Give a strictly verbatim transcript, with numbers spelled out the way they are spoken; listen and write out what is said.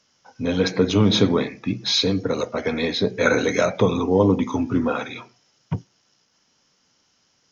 Nelle stagioni seguenti, sempre alla Paganese, è relegato al ruolo di comprimario.